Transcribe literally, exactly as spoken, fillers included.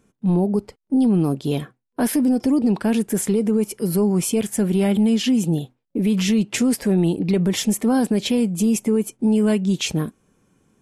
могут немногие. Особенно трудным кажется следовать зову сердца в реальной жизни, ведь жить чувствами для большинства означает действовать нелогично.